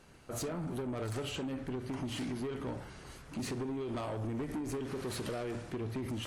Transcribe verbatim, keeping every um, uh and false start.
oziroma razvrščanje pirotehničnih izdelkov, ki se delijo na ognjemetne izdelke, to se pravi pirotehnične